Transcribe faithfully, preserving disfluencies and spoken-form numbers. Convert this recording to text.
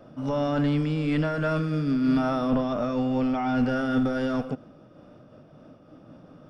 الظالمين لما رأوا العذاب يقول